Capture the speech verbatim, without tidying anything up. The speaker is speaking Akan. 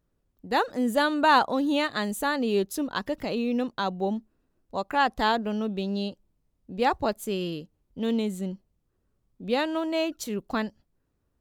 Dɛm ndzɛmba a ohia ansa na yetum akeka eyinom abom wɔ krataa do no bi nye bea pɔtee no ne dzin, bea no n'ekyir kwan,